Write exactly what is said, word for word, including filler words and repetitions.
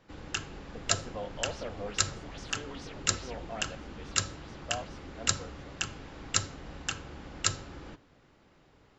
The festival also hosts a series of visual art exhibitions, crafts, and workshops.